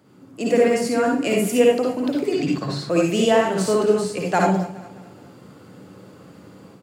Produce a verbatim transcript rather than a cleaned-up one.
intervención en ciertos puntos críticos. Hoy día nosotros estamos